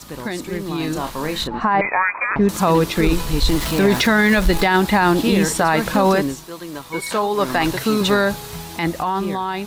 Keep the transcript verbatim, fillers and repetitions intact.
print review, high poetry, the return of the downtown East Side poets, the soul of Vancouver, and online